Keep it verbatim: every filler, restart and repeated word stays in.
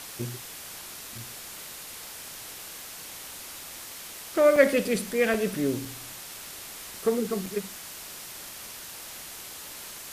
Cosa che ti ispira di più? Come, com-